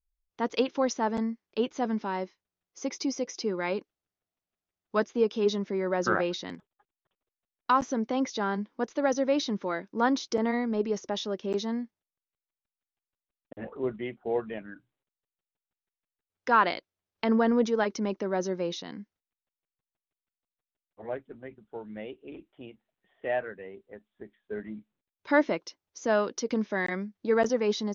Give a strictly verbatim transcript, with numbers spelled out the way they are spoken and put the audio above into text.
That's eight four seven, eight seven five, six two six two, right? What's the occasion for your reservation? Correct. Awesome, thanks, John. What's the reservation for? Lunch, dinner, maybe a special occasion? It would be for dinner. Got it. And when would you like to make the reservation? I'd like to make it for May eighteenth, Saturday at six thirty. Perfect. So, to confirm, your reservation is